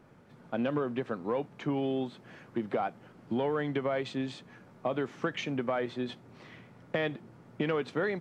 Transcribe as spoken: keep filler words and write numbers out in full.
a number of different rope tools. We've got lowering devices, other friction devices. And, you know, it's very important.